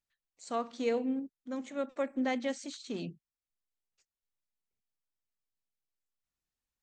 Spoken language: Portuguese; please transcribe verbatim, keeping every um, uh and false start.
Só que eu não tive a oportunidade de assistir.